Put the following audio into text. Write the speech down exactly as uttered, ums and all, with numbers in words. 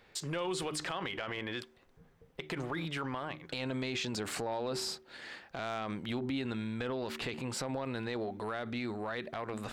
knows what's coming. I mean, it it can read your mind. Animations are flawless. Um, you'll be in the middle of kicking someone, and they will grab you right out of the